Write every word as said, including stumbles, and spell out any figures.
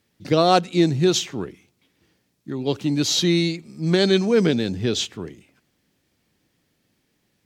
God in history. You're looking to see men and women in history.